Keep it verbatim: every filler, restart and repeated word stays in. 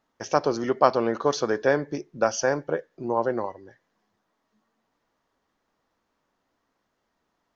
È stato sviluppato nel corso dei tempi da sempre nuove norme.